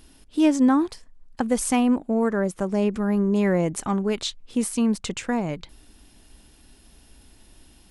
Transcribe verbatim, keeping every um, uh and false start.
He is not of the same order as the laboring Nereids on which he seems to tread.